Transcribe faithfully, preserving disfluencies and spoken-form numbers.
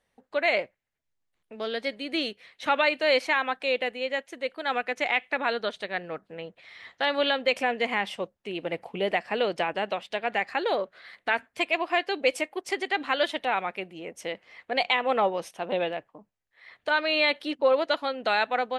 করে বললো যে দিদি, সবাই তো এসে আমাকে এটা দিয়ে যাচ্ছে, দেখুন আমার কাছে একটা ভালো দশ টাকার নোট নেই। তো আমি বললাম, দেখলাম যে হ্যাঁ সত্যি, মানে খুলে দেখালো যা যা দশ টাকা দেখালো, তার থেকে হয়তো বেছে কুচ্ছে যেটা ভালো সেটা আমাকে দিয়েছে। মানে এমন অবস্থা ভেবে দেখো। তো আমি আহ, কি করব তখন, দয়া পড়া